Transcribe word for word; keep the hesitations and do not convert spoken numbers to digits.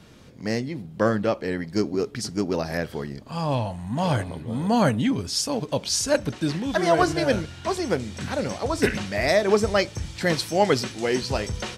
Man, you burned up every goodwill piece of goodwill I had for you. Oh, Martin, oh, Martin, you were so upset with this movie. I mean, right I wasn't now. even, I wasn't even, I don't know, I wasn't mad. It wasn't like Transformers where it's like,